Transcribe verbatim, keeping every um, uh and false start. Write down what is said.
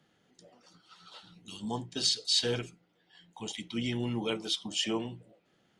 Los montes Cer constituyen un lugar de excursión.